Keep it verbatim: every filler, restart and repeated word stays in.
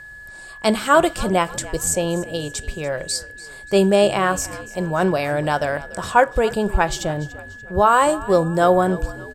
and how to connect with same-age peers. They may ask, in one way or another, the heartbreaking question, why will no one